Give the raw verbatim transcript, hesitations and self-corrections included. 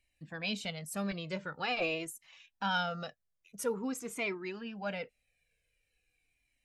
information in so many different ways. Um, so who's to say really what it